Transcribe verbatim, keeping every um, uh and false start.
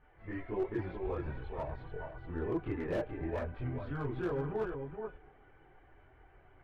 Vehicle is as pleasant as possible. We are located at one two zero zero North